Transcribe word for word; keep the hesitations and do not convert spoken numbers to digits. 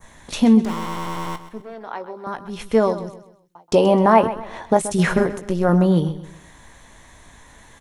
him, for then I will not be filled with day and night, lest he hurt thee or me.